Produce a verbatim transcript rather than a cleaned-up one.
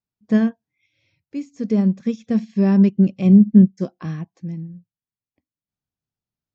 bis zu deren trichterförmigen Enden zu atmen.